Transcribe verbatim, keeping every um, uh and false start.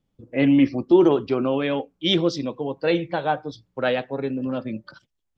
En mi futuro yo no veo hijos, sino como treinta gatos por allá corriendo en una finca.